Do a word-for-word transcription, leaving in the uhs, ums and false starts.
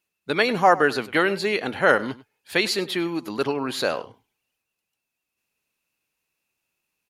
The main harbors of Guernsey and Herm face into the Little Roussel.